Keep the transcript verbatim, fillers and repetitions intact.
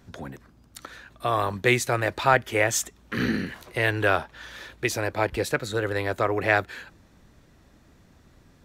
appointed, um, based on that podcast and uh, based on that podcast episode, everything I thought it would have.